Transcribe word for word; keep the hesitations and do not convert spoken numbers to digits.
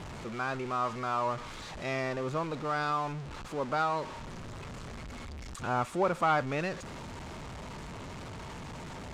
of ninety miles an hour, and it was on the ground for about uh, four to five minutes.